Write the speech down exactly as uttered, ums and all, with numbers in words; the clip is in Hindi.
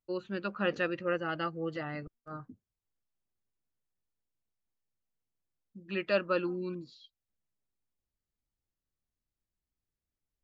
तो उसमें तो खर्चा भी थोड़ा ज्यादा हो जाएगा। Glitter balloons.